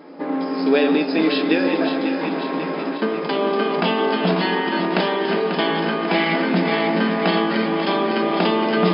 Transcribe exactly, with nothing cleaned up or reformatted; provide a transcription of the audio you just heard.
It's the way a lead singer should do it.